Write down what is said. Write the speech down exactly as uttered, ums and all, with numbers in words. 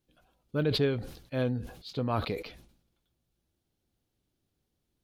lenitive, and stomachic.